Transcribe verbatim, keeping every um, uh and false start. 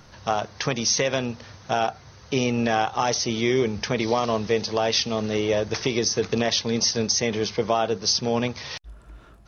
uh, twenty-seven uh, in uh, I C U and twenty-one on ventilation on the, uh, the figures that the National Incident Centre has provided this morning.